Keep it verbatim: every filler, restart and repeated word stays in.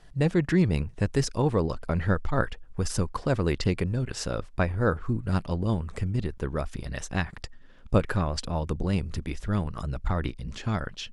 never dreaming that this overlook on her part was so cleverly taken notice of by her who not alone committed the ruffianous act, but caused all the blame to be thrown on the party in charge.